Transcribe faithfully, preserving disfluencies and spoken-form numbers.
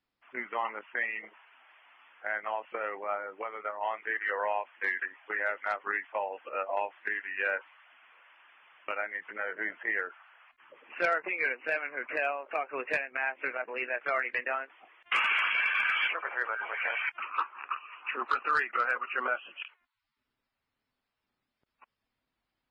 who's on the scene, and also uh, whether they're on duty or off duty. We have not recalled uh, off duty yet, but I need to know who's here. Sir, if you can go to seven Hotel, talk to Lieutenant Masters. I believe that's already been done. Trooper three, Lieutenant. Trooper three, go ahead with your message.